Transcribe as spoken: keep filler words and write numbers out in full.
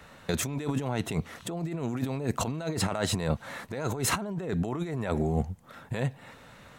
중대부중 화이팅. 쫑디는 우리 동네 겁나게 잘하시네요. 내가 거기 사는데 모르겠냐고. 예?